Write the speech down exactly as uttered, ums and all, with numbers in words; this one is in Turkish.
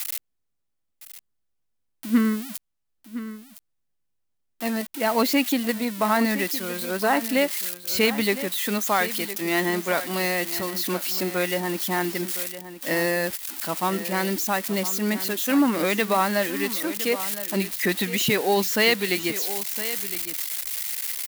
Hı hı. Evet, ya, o şekilde bir bahane üretiyoruz. Özellikle şey bile kötü, şunu fark ettim, yani, hani, bırakmaya çalışmak için, böyle, hani, kendim, eee, kafamda kendimi sakinleştirmeye çalışıyorum ama öyle bahaneler üretiyor ki, hani, kötü bir şey olsaya bile getiriyor.